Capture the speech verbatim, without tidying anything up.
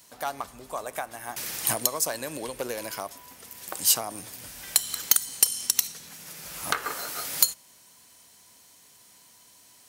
การหมักหมูก่อนแล้วกันนะฮะครับแล้วก็ใส่เนื้อหมูลงไปเลยนะครับอีกชาม